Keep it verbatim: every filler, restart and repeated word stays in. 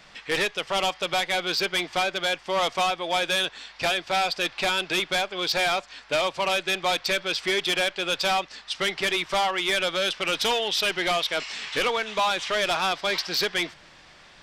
It hit the front off the back over Zipping Faith about four or five away then. Came fast at Khan, deep out there was Houth. They were followed then by Tempest Future out to the tail. Spring Kitty, Fiery Universe, but it's all Super Oscar. It'll win by three and a half lengths to Zipping